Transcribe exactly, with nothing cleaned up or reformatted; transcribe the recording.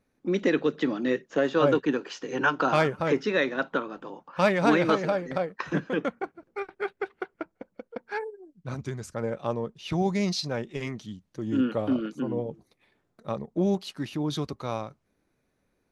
見てるこっちもね、最初はドキドキして、え、なんか手違いがあったのかと思いますよね。なんていうんですかね、あの表現しない演技というか、そのあの大きく表情とか